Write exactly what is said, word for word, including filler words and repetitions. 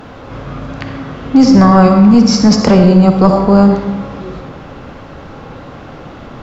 не знаю, у меня здесь настроение плохое